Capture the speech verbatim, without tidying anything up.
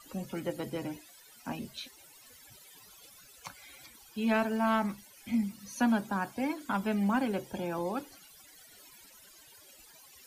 punctul de vedere aici. Iar la sănătate avem Marele Preot,